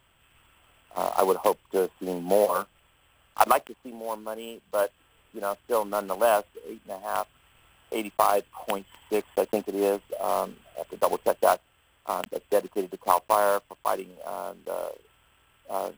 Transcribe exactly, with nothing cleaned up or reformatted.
uh, I would hope to see more. I'd like to see more money, but, you know, still nonetheless, eight and a half, eighty-five point six, I think it is. Um, I have to double check that. Uh, that's dedicated to CAL FIRE for fighting uh, the uh,